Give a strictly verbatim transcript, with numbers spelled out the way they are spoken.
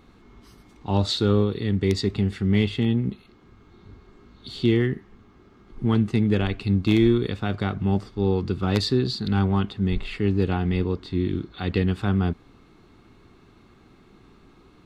Also, in basic information here, one thing that I can do if I've got multiple devices and I want to make sure that I'm able to identify my